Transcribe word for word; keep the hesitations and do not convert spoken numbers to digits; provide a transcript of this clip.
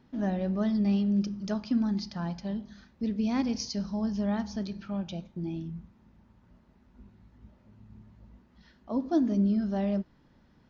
Variable named document title will be added to hold the Rhapsody project name. Open the new variable